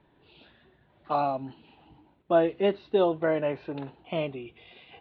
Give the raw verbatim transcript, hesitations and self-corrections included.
Um, but it's still very nice and handy.